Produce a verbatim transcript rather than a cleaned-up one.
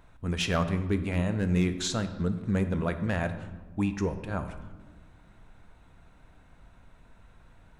When the shouting began and the excitement made them like mad, we dropped out.